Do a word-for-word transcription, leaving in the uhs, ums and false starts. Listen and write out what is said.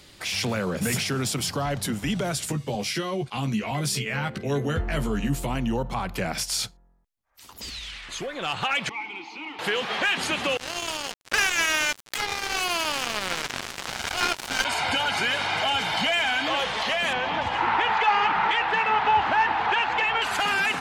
Schlereth. Make sure to subscribe to The Best Football Show on the Odyssey app or wherever you find your podcasts. Swinging a high drive in the center field. Hits at the wall. And gone! This does it again. Again. It's gone. It's in the bullpen. This game is tied.